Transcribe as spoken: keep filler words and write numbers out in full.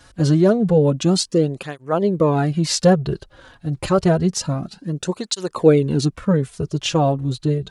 As a young boar just then came running by, he stabbed it, and cut out its heart, and took it to the queen as a proof that the child was dead.